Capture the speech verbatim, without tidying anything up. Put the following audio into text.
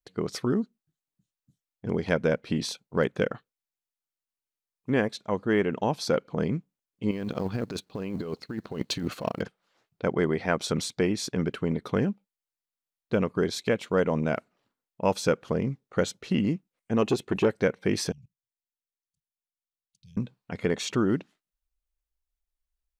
to go through. And we have that piece right there. Next, I'll create an offset plane, and I'll have this plane go three point two five. That way we have some space in between the clamp. Then I'll create a sketch right on that offset plane, press P, and I'll just project that face in. And I can extrude.